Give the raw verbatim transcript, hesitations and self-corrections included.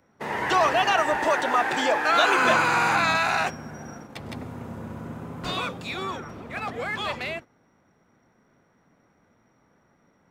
Dog, I gotta report to my P O. Let me back. Fuck you. Get up, where's it, man?